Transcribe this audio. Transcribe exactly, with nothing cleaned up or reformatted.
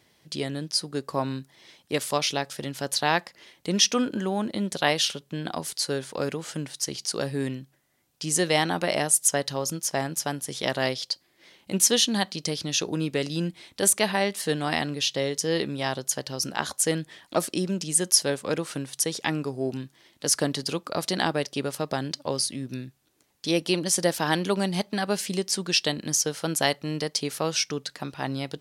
Studierenden zugekommen. Ihr Vorschlag für den Vertrag, den Stundenlohn in drei Schritten auf zwölf Euro fünfzig zu erhöhen. Diese wären aber erst zweitausendzweiundzwanzig erreicht. Inzwischen hat die Technische Uni Berlin das Gehalt für Neuangestellte im Jahre zweitausendachtzehn auf eben diese zwölf Euro fünfzig angehoben. Das könnte Druck auf den Arbeitgeberverband ausüben. Die Ergebnisse der Verhandlungen hätten aber viele Zugeständnisse von Seiten der T V-Stud-Kampagne